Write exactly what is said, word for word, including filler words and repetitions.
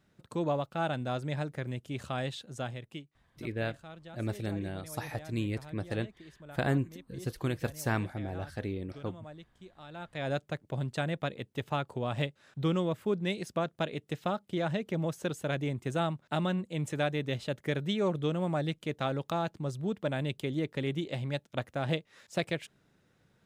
को बवقار अंदाज में हल करने की ख्वाहिश जाहिर की. إذا مثلا صحت نيتك مثلا فأنت ستكون أكثر تسامحا مع الآخرين وحب. ممالك की आला क़यादत तक पहुंचाने पर इत्तिफाक हुआ है. दोनों वफूद ने इस बात पर इत्तिफाक किया है कि मौसर सरहदी इंतज़ाम, अमन, इंसदाद दहशतगर्दी और दोनों ममालिक के ताल्लुकात मजबूत बनाने के लिए कलीदी अहमियत रखता है. सेक्रेटरी